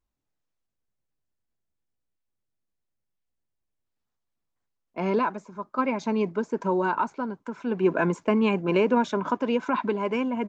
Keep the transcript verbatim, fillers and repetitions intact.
آه لا، بس فكري عشان يتبسط. هو اصلا الطفل بيبقى مستني عيد ميلاده عشان خاطر يفرح بالهدايا اللي